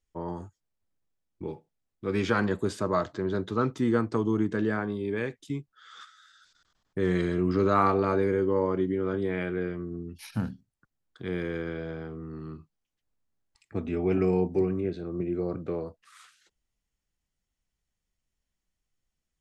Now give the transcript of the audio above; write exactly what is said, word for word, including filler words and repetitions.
Oh, boh, da dieci anni a questa parte mi sento tanti cantautori italiani vecchi, eh, Lucio Dalla, De Gregori, Pino Daniele, mh, Mm. ehm, oddio, quello bolognese non mi ricordo.